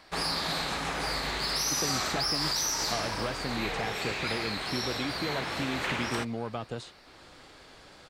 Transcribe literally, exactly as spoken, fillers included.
Within seconds, uh, addressing the attack yesterday in Cuba. Do you feel like he needs to be doing more about this?